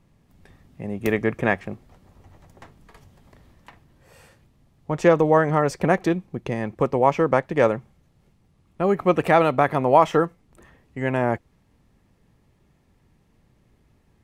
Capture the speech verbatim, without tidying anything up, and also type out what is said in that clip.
and you get a good connection. Once you have the wiring harness connected, we can put the washer back together. Now we can put the cabinet back on the washer. You're going to